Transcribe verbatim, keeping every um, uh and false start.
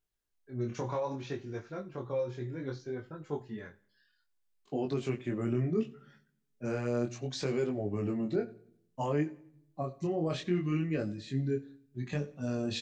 Böyle çok havalı bir şekilde falan, çok havalı bir şekilde gösteriyor falan. Çok iyi yani. O da çok iyi bölümdür. Ee, çok severim o bölümü de. Ay, aklıma başka bir bölüm geldi. Şimdi Rick and- e,